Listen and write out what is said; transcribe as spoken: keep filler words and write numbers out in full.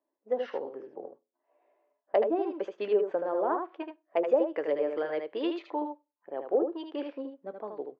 зашел в избу. Хозяин постелился на лавке, хозяйка залезла на печку, работник ихний на полу.